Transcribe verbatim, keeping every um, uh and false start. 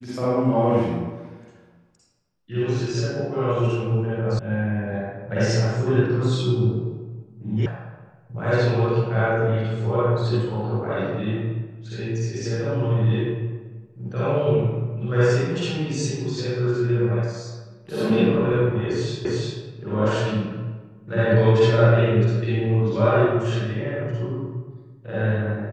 estava no auge. E eu não sei se você acompanhou as últimas movimentações. É, mas a Folha trouxe um, um mais um outro cara também de fora, não sei de qual que é o país dele, não sei, esqueci até o nome dele. Então, não vai ser um time cem por cento brasileiro mais. Eu não tenho problema com isso. Eu acho que, né, igual o Tiradentes, tem um usuário, o chileno, tudo. É,